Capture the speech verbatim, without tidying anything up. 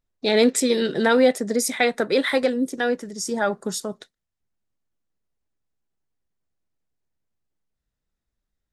يعني انتي ناوية تدرسي حاجة؟ طب ايه الحاجة اللي انتي ناوية تدرسيها او الكورسات؟